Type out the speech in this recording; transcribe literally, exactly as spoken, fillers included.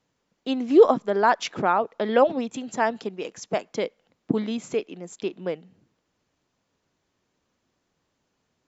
in view of the large crowd a long waiting time can be expected police said in a statement